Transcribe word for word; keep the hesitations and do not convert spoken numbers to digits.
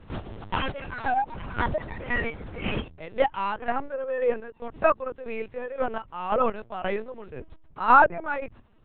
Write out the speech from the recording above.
എന്റെ ആഗ്രഹം നിറവേറിയെന്ന് തൊട്ടപ്പുറത്ത് വീൽ ചെയറിൽ വന്ന ആളോട് പറയുന്നുമുണ്ട്. ആദ്യമായി